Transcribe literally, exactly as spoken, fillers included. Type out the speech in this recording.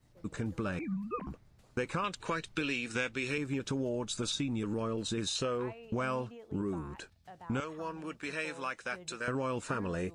Who can blame? They can't quite believe their behavior towards the senior royals is so, well, rude. No one would behave like that to their royal family,